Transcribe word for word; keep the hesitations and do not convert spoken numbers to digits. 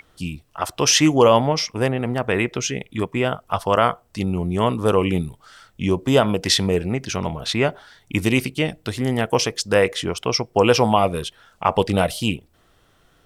Αυτό σίγουρα όμως δεν είναι μια περίπτωση η οποία αφορά την Ουνιόν Βερολίνου, η οποία με τη σημερινή της ονομασία ιδρύθηκε το χίλια εννιακόσια εξήντα έξι. Ωστόσο, πολλές ομάδες από την αρχή